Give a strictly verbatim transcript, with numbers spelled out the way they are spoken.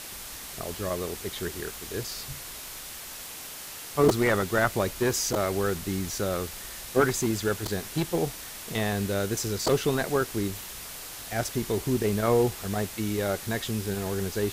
I'll draw a little picture here for this. Suppose we have a graph like this uh, where these uh, vertices represent people, and uh, this is a social network. We've asked people who they know or might be uh, connections in an organization